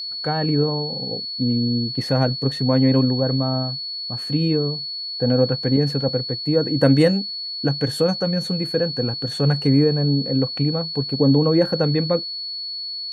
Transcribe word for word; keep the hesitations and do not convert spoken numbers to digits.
cálido y quizás al próximo año ir a un lugar más, más frío, tener otra experiencia, otra perspectiva. Y también las personas también son diferentes, las personas que viven en, en los climas, porque cuando uno viaja también va